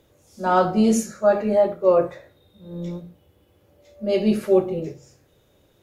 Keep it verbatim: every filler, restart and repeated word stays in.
Now these what we had got, um, maybe fourteen.